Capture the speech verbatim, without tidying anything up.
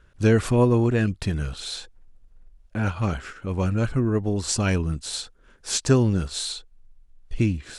There followed emptiness, a hush of unutterable silence, stillness, peace.